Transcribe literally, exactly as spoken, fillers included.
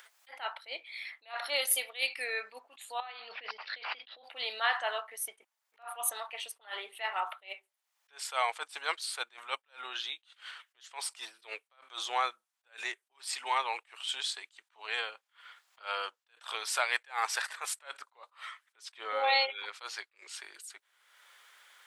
après. Mais après, c'est vrai que beaucoup de fois, ils nous faisaient stresser trop pour les maths alors que c'était pas forcément quelque chose qu'on allait faire après. C'est ça, en fait, c'est bien parce que ça développe la logique, mais je pense qu'ils n'ont pas besoin d'aller aussi loin dans le cursus et qu'ils pourraient euh, euh, peut-être s'arrêter à un certain stade, quoi. Parce que ouais. euh, des fois, c'est, c'est, c'est